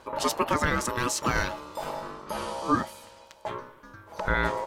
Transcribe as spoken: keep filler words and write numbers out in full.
just because it has a nice uh, roof. Um,